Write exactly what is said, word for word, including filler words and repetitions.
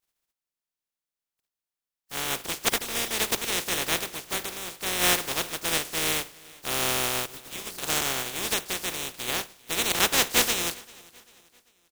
Pushpa to में मेरे को भी ऐसे लगा कि पुष्पा टू में उसका यार बहुत मतलब ऐसे यूज़ हाँ यूज़ अच्छे से नहीं किया, लेकिन यहाँ पे अच्छे से यूज़